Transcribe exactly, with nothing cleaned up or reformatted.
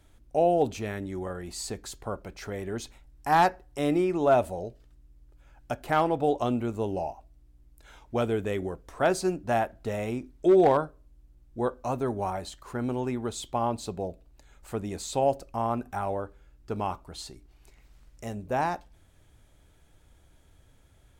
all January sixth perpetrators at any level accountable under the law, whether they were present that day or were otherwise criminally responsible for the assault on our democracy. And that